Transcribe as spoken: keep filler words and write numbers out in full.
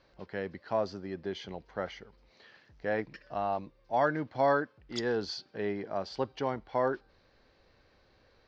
okay, because of the additional pressure. Okay, um, our new part is a, a slip joint part.